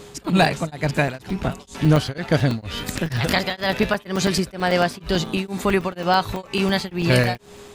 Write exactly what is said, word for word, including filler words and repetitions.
Con la, con la cáscara de las pipas. No sé, ¿qué hacemos? Las cáscaras de las pipas tenemos el sistema de vasitos y un folio por debajo y una servilleta. Sí.